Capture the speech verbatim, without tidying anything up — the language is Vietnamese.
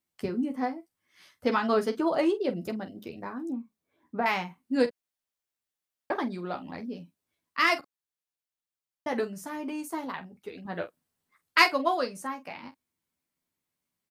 kiểu như thế. Thì mọi người sẽ chú ý giùm cho mình chuyện đó nha. Và người rất là nhiều lần là cái gì? Ai là đừng sai đi sai lại một chuyện là được. Ai cũng có quyền sai cả.